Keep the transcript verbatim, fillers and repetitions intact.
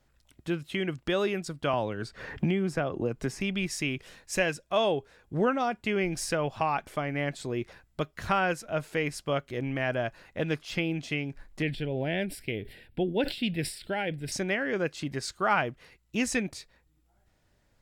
to the tune of billions of dollars, news outlet, the C B C, says, oh, we're not doing so hot financially because of Facebook and Meta and the changing digital landscape. But what she described, the scenario that she described, isn't